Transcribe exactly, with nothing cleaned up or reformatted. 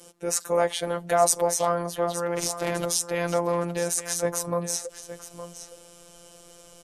This collection of gospel songs was released in a standalone disc six months.